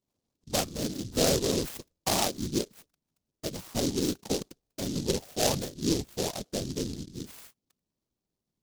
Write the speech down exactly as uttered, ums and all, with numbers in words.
that many various idiots and highway code and will hornet you for attending this.